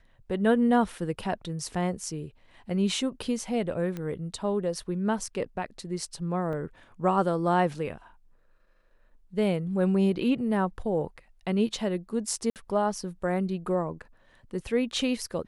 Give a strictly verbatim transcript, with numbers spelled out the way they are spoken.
but not enough for the captain's fancy, and he shook his head over it and told us we must get back to this tomorrow rather livelier. Then, when we had eaten our pork, and each had a good stiff glass of brandy grog, the three chiefs got